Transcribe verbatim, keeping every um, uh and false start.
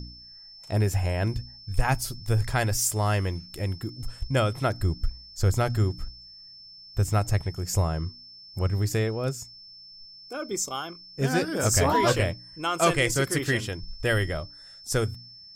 and his hand, that's the kind of slime and, and goop. No, it's not goop. So it's not goop. That's not technically slime. What did we say it was? That would be slime. Is yeah, it? Yeah, okay. Secretion. Okay. Non-sentient okay, so secretion. It's secretion. There we go. So